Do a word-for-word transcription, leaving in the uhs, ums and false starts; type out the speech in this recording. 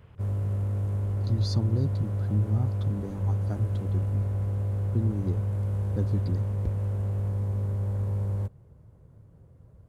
Il semblait que la pluie noire tombait en rafales autour de lui, le noyait, l'aveuglait.